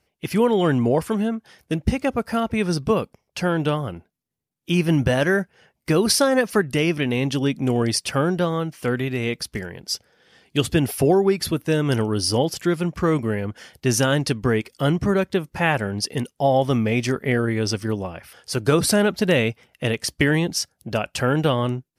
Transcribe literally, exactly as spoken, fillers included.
If you want to learn more from him, then pick up a copy of his book, Turned On. Even better, go sign up for David and Angelique Norrie's Turned On thirty-day experience. You'll spend four weeks with them in a results-driven program designed to break unproductive patterns in all the major areas of your life. So go sign up today at experience dot turned on